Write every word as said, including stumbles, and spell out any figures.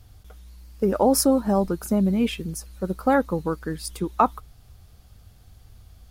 They also held examinations for the clerical workers to upgrade